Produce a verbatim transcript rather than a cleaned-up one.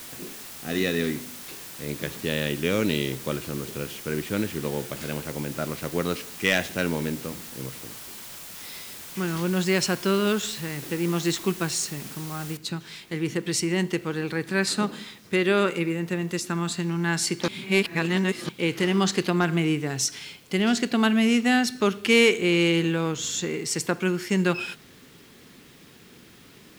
a día de hoy en Castilla y León y cuáles son nuestras previsiones, y luego pasaremos a comentar los acuerdos que hasta el momento hemos tomado. Bueno, buenos días a todos. Eh, pedimos disculpas, eh, como ha dicho el vicepresidente, por el retraso, pero evidentemente estamos en una situación que eh, tenemos que tomar medidas. Tenemos que tomar medidas porque eh, los, eh, se está produciendo